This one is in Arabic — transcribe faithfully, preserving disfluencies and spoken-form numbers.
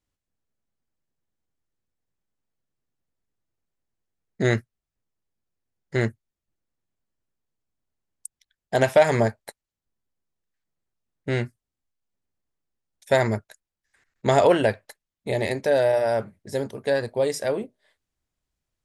مم. مم. انا فاهمك. مم. فاهمك. ما هقول لك، يعني انت زي ما تقول كده ده كويس قوي.